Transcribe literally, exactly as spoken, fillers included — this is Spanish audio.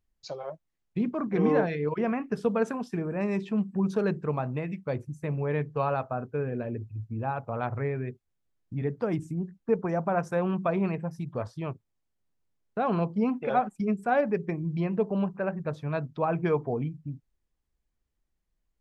¿sabes? Sí, porque mira, eh, obviamente eso parece como si le hubieran hecho un pulso electromagnético, ahí sí se muere toda la parte de la electricidad, todas las redes, directo ahí sí te podía parecer un país en esa situación. Claro, ¿no? ¿Quién, ca- quién sabe, dependiendo cómo está la situación actual geopolítica?